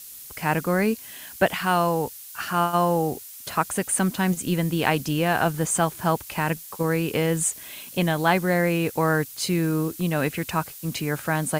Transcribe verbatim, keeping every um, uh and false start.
category, but how how toxic sometimes even the idea of the self-help category is in a library, or to, you know, if you're talking to your friends, like,